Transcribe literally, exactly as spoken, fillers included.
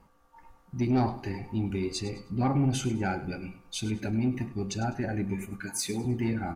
Di notte, invece, dormono sugli alberi, solitamente appoggiate alle biforcazioni dei rami.